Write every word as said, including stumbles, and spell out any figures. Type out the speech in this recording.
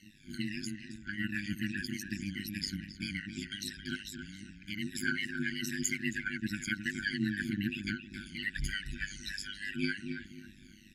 Unidos para realizar las despedidas de su vida y nosotros queremos saber cuál es el secreto para cosechar tanta imagen femenina y la noche de las cosas.